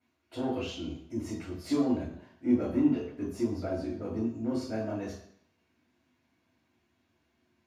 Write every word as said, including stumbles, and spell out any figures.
Institutionen überwindet bzw. überwinden muss, wenn man es